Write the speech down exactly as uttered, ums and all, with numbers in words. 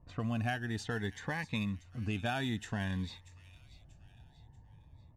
from when Hagerty started tracking the value trends